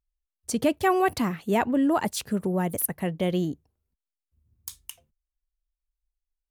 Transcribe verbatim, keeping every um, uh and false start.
Cikakken wata ya ɓullo a cikin ruwa da tsakar dare.